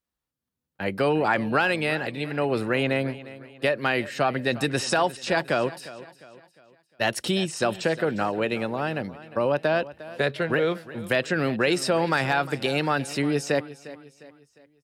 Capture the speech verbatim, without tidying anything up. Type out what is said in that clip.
I go, I'm running in. I didn't even know it was raining. Get my shopping done. Did the self-checkout. That's key. Self-checkout, not waiting in line. I'm pro at that. Veteran Ra move. Veteran move. Race home. I have the game on Sirius X